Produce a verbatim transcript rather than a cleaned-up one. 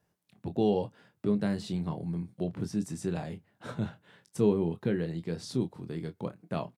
不过不用担心哈，我们我不是只是来呵呵作为我个人一个诉苦的一个管道，